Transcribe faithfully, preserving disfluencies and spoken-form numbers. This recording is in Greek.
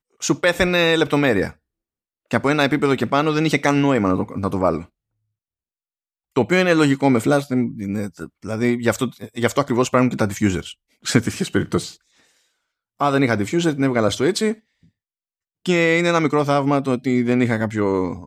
σου πέθαινε λεπτομέρεια. Και από ένα επίπεδο και πάνω δεν είχε καν νόημα να το, να το βάλω. Το οποίο είναι λογικό με Flash. Είναι, δηλαδή γι' αυτό, γι' αυτό ακριβώς υπάρχουν και τα diffusers σε τέτοιες περιπτώσεις. Α, δεν είχα diffuser, την έβγαλα στο έτσι. Και είναι ένα μικρό θαύμα το ότι δεν είχα κάποιο